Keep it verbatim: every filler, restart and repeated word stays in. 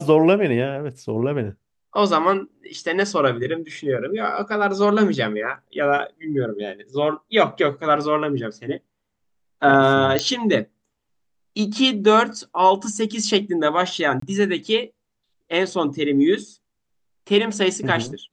zorla beni ya. Evet, zorla beni. O zaman işte ne sorabilirim düşünüyorum. Ya o kadar zorlamayacağım ya. Ya da bilmiyorum yani. Zor yok yok o kadar zorlamayacağım seni. Gelsin Ee, abi. şimdi iki, dört, altı, sekiz şeklinde başlayan dizedeki en son terim yüz. Terim sayısı Hı hı. kaçtır?